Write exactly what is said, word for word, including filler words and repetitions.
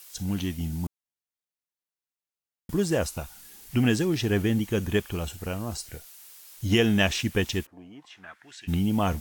smulge din mână. În plus de asta, Dumnezeu își revendică dreptul asupra noastră. El ne-a și pecetluit și ne-a pus în inima